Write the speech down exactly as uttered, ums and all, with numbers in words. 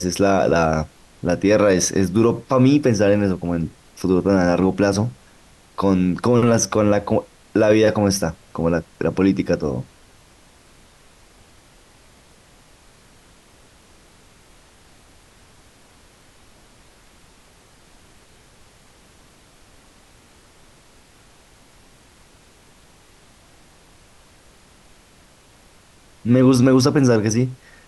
es la, la, la tierra. Es, es duro para mí pensar en eso, como en futuro tan a largo plazo, con, con, las, con la, co- la vida como está, como la, la política, todo. Me gusta, me gusta pensar que sí.